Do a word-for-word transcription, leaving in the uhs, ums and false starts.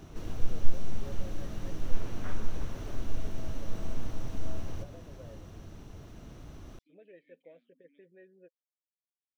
समझ रहे, इसका कॉस्ट इफेक्टिवनेस